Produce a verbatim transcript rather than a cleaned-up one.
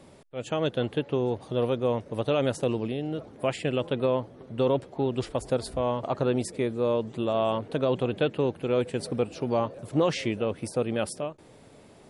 Wręczamy ten tytuł honorowego obywatela miasta Lublin właśnie dla tego dorobku duszpasterstwa akademickiego, dla tego autorytetu, który ojciec Hubert Szuba wnosi do historii miasta.